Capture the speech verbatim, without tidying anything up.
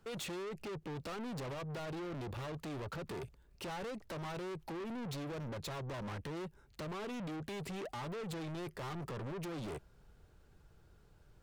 એ છે કે પોતાની જવાબદારીઓ નિભાવતી વખતે ક્યારેક તમારે કોઈનું જીવન બચાવવા માટે તમારી ડ્યુટીથી આગળ જઈને કામ કરવું જોઈએ.